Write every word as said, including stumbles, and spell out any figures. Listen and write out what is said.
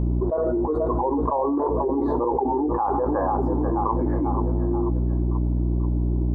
di questo controllo venissero comunicati a terzi, a propri figli.